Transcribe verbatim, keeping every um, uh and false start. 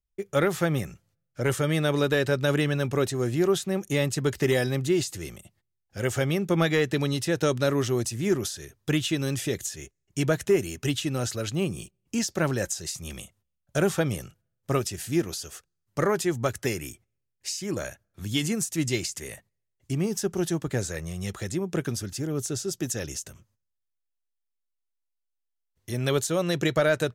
Рафамин. Рафамин обладает одновременным противовирусным и антибактериальным действиями. Рафамин помогает иммунитету обнаруживать вирусы, причину инфекции, и бактерии, причину осложнений, и справляться с ними. Рафамин. Против вирусов, против бактерий. Сила в единстве действия. Имеются противопоказания, необходимо проконсультироваться со специалистом. Инновационный препарат от